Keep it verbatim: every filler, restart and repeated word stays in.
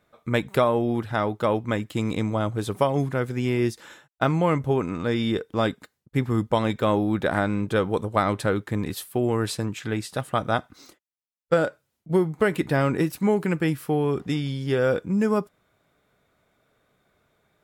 make gold, how gold making in WoW has evolved over the years, and more importantly, like people who buy gold and uh, what the WoW token is for, essentially, stuff like that. But we'll break it down. It's more going to be for the uh, newer